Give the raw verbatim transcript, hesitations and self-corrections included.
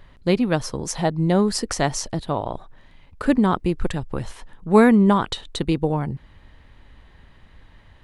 Lady Russell's had no success at all, could not be put up with, were not to be borne.